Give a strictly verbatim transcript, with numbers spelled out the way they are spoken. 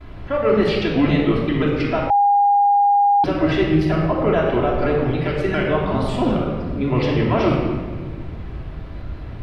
Problem jest szczególnie ludzkim bez przypadku. Za pośrednictwem operatora telekomunikacyjnego konsument, mimo że nie może